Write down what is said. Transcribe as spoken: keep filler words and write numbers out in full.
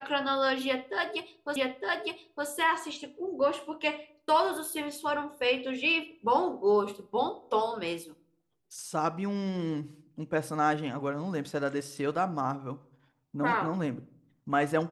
cronologia todinha, você, todinha, você assiste com gosto, porque todos os filmes foram feitos de bom gosto, bom tom mesmo. Sabe um, um personagem, agora eu não lembro se é da D C ou da Marvel, não, ah. não lembro, mas é um